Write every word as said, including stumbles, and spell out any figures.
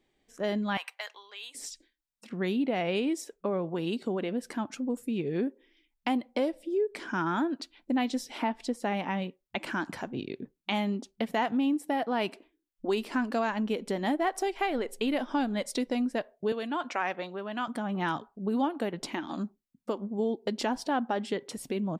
in like at least three days or a week or whatever's comfortable for you. And if you can't, then I just have to say I, I can't cover you. And if that means that like we can't go out and get dinner, that's okay. Let's eat at home. Let's do things that where we're not driving, where we're not going out. We won't go to town, but we'll adjust our budget to spend more